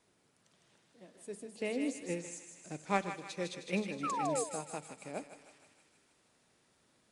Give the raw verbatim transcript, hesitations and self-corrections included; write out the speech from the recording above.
So Saint James is a part of the Church of England in South Africa.